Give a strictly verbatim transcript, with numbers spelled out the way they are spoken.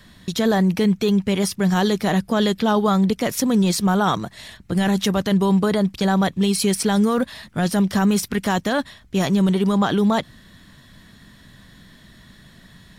Di Jalan Genting Peres Berenghala ke arah Kuala Kelawang dekat Semenyih semalam. Pengarah Jabatan Bomba dan Penyelamat Malaysia Selangor, Nur Azam Khamis berkata pihaknya menerima maklumat